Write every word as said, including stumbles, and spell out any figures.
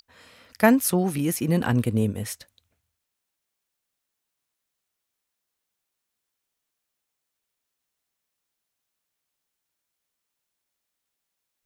Ganz so, wie es ihnen angenehm ist.